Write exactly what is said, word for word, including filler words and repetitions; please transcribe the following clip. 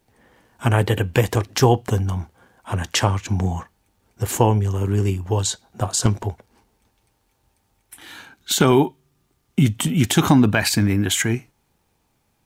and I did a better job than them, and I charged more. The formula really was that simple. So you you took on the best in the industry.